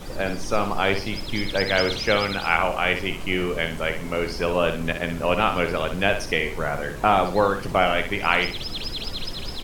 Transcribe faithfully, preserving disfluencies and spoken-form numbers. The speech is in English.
and some I C Q, like I was shown how I C Q and like Mozilla and, and well, not Mozilla, Netscape rather, uh, worked by like the I